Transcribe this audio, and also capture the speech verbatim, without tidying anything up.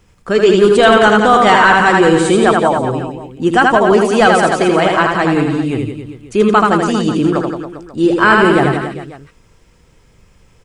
佢哋要將更多嘅亞太裔選入國會，而家國會只有十四位亞太裔議員，佔百分之二點六，而亞裔人